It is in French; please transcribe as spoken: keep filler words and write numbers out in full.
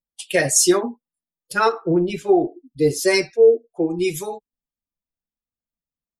tant au niveau des impôts qu'au niveau